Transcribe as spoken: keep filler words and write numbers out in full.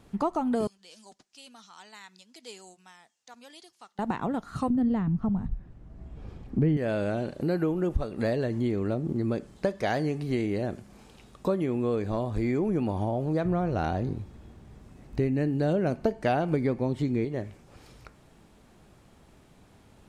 Có con đường địa ngục khi mà họ làm những cái điều mà trong giáo lý Đức Phật đã bảo là không nên làm không ạ? Bây giờ nó đúng, Đức Phật để là nhiều lắm, nhưng mà tất cả những cái gì á, có nhiều người họ hiểu nhưng mà họ không dám nói lại. Thì nên nhớ là tất cả, bây giờ con suy nghĩ nè,